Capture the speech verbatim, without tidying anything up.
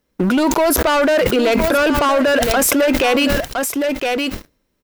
glucose powder, Electral powder असले carry असले carry